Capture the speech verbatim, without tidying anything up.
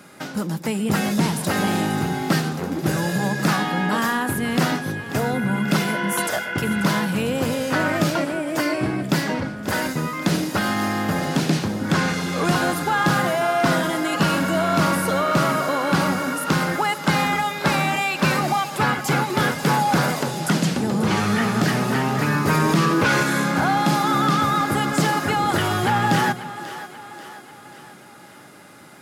Put my fate in the master plan. No more compromising, no more getting stuck in my head. Rivers widen in the eagle soars. Within a minute you walked right to my door. Touch of your love. Oh, touch of your love.